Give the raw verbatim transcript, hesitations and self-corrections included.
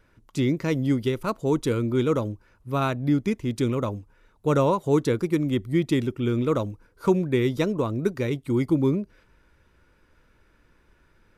triển khai nhiều giải pháp hỗ trợ người lao động và điều tiết thị trường lao động, qua đó hỗ trợ các doanh nghiệp duy trì lực lượng lao động, không để gián đoạn đứt gãy chuỗi cung ứng.